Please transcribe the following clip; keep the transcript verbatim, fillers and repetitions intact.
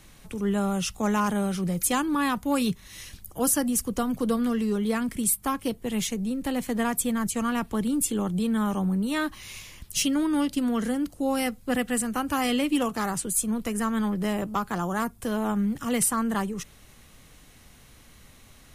școlar județean. Mai apoi o să discutăm cu domnul Iulian Cristache, președintele Federației Naționale a Părinților din România, și nu în ultimul rând cu o reprezentantă a elevilor care a susținut examenul de bacalaureat, Alessandra Iuș.